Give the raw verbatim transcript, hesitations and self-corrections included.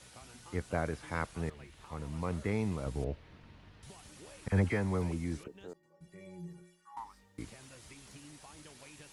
if that is happening on a mundane level. And again, when we use the term mundane in astrology,